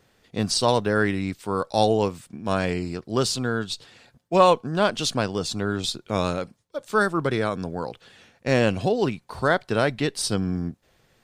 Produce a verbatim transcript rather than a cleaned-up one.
in solidarity for all of my listeners. Well, not just my listeners, uh, but for everybody out in the world. And holy crap, did I get some